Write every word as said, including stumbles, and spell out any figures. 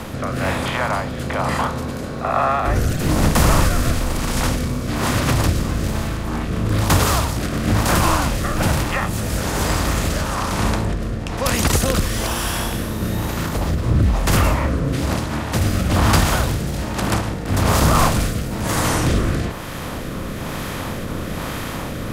So that Jedi scum. Uh,